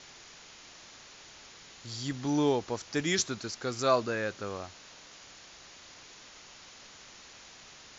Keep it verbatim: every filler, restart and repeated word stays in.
Ебло, повтори, что ты сказал до этого.